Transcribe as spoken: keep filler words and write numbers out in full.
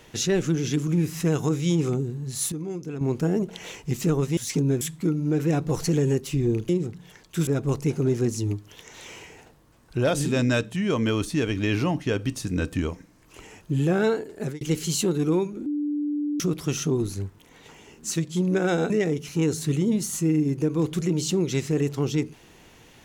Chef, j'ai voulu faire revivre ce monde de la montagne et faire revivre ce, m'a, ce que m'avait apporté la nature, tout ce que m'avait apporté comme évasion. Là, c'est la nature, mais aussi avec les gens qui habitent cette nature. Là, avec les fissures de l'Aube, autre chose. Ce qui m'a amené à écrire ce livre, c'est d'abord toutes les missions que j'ai faites à l'étranger.